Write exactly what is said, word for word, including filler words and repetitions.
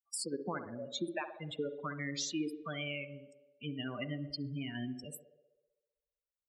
to the corner. Like she's backed into a corner. She is playing, you know, an empty hand.